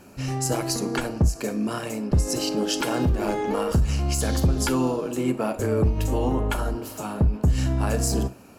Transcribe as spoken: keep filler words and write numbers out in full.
Sagst du ganz gemein, dass ich nur Standard mach? Ich sag's mal so, lieber irgendwo anfangen als nur